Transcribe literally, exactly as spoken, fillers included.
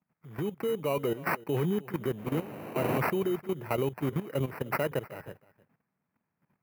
UK goggle कोहनी की गद्दियों और मसूड़े की ढालों की भी अनुशंसा करता है।